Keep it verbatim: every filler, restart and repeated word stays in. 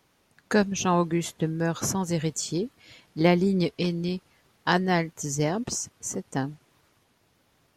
Comme Jean-Auguste meurt sans héritier, la ligne aînée Anhalt-Zerbst s'éteint.